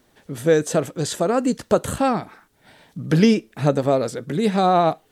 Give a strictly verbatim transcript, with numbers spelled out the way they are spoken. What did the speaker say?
וספרד התפתחה בלי הדבר הזה, בלי ה...